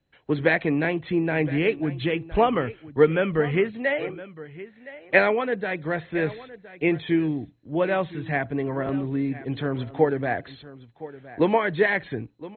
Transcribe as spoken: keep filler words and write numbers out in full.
was back in nineteen ninety-eight with Jake Plummer. Remember his name? And I want to digress this into what else is happening around the league in terms of quarterbacks. Lamar Jackson